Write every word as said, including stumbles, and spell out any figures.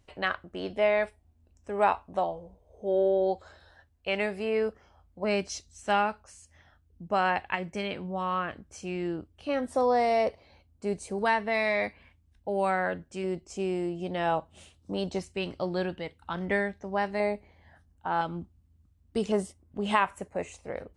not be there throughout the whole interview, which sucks, but I didn't want to cancel it due to weather or due to, you know, me just being a little bit under the weather, um, because we have to push through.